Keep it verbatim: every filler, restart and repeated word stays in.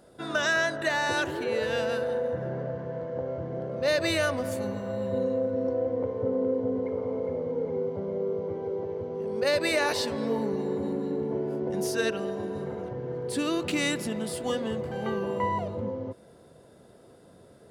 Mind out here. Maybe I'm a fool. Maybe I should move and settle. Two kids in a swimming pool.